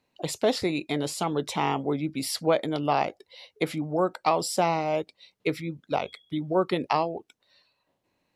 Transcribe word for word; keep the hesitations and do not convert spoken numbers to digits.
especially in the summertime where you be sweating a lot. If you work outside, if you like be working out,